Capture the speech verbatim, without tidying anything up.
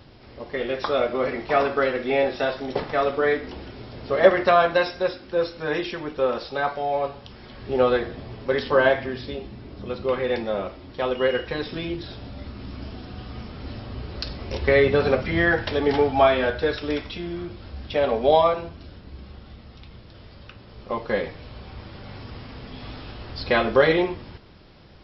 Okay, let's uh, go ahead and calibrate again. It's asking me to calibrate. So every time, that's that's that's the issue with the snap-on, you know, they, but it's for accuracy. So let's go ahead and uh, calibrate our test leads. Okay, it doesn't appear. Let me move my uh, test lead to channel one. Okay, it's calibrating.